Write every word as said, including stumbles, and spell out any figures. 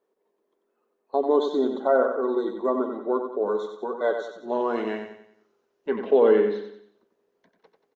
Almost the entire early Grumman workforce were ex-Loening employees.